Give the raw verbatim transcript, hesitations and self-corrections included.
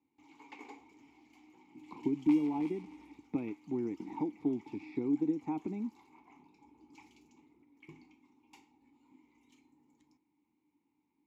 could be elided, but where it's helpful to show that it's happening.